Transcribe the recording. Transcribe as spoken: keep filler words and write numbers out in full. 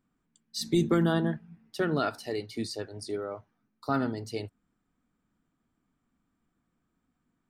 Speed bar niner, turn left heading two seven zero, climb and maintain